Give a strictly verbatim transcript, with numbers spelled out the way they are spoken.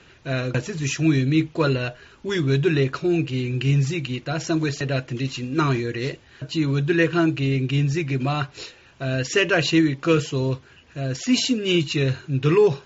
这是雄伟美国了，为为的来看给经济给打三个世代的去哪有的，就为的来看给经济给嘛，呃，世代协会歌手呃，四十年前的路